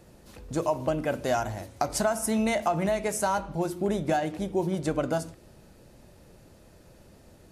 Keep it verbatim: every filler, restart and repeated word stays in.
जो अब बनकर तैयार है। अक्षरा सिंह ने अभिनय के साथ भोजपुरी गायकी को भी जबरदस्त